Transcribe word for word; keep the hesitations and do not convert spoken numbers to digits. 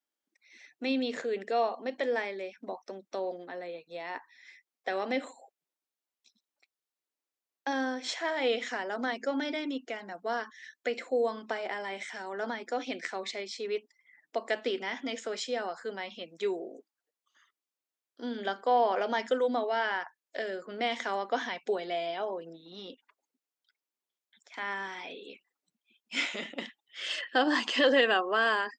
ไม่มีคืนก็ไม่เป็นไรเลยบอกตรงๆอะไรอย่างเงี้ยแต่ว่าไม่ค เออใช่ค่ะแล้วมายก็ไม่ได้มีการแบบว่าไปทวงไปอะไรเขาแล้วมายก็เห็นเขาใช้ชีวิตปกตินะใน social อะคือมายเห็นอยู่อืมแล้วก็แล้วมายก็รู้มาว่าเอ่อคุณแม่เขาอะก็หายป่วยแล้วอย่างงี้ใช่แล้วมายก็เลยแบบว่า